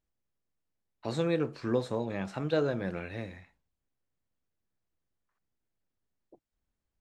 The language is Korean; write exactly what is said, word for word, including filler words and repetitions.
다솜이를 불러서 그냥 삼자대면을 해.